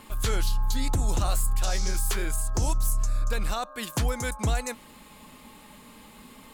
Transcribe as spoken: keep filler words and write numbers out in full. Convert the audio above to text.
Fisch, wie du hast keine Sis. Ups, dann hab ich wohl mit meinem